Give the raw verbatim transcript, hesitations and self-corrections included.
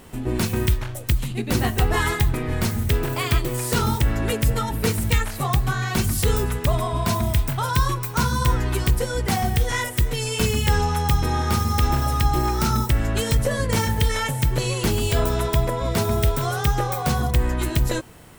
Ik ben met papa en zo met nog viskas voor mij soep. Oh, oh, oh, you do the bless me, oh, you do the bless me, oh, you do.